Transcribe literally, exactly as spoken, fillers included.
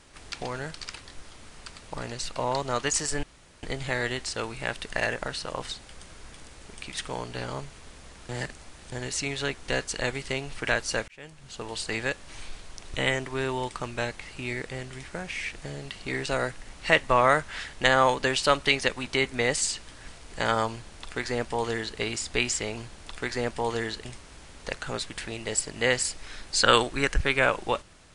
corner minus all. Now this isn't inherited, so we have to add it ourselves. We keep scrolling down, and it seems like that's everything for that section, so we'll save it, and we will come back here and refresh, and here's our head bar. Now there's some things that we did miss. Um, for example, there's a spacing. For example, there's that comes between this and this, so we have to figure out what